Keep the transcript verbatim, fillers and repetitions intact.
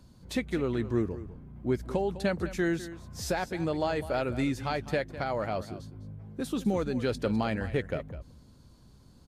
particularly brutal, with cold temperatures sapping the life out of these high-tech powerhouses. This was more than just a minor hiccup.